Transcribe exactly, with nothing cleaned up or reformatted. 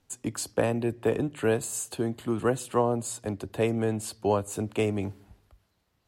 expanded their interests to include restaurants, entertainment, sports and gaming.